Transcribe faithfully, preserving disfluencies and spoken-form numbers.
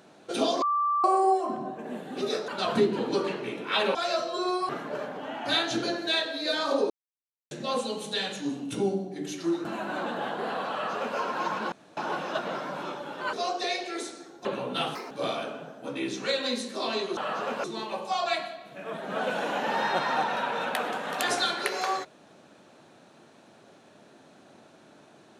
Total Now people look at me. I don't. Benjamin Netanyahu. His Muslim stance was too extreme. So dangerous. I don't know nothing. But when the Israelis call you Islamophobic, that's not good.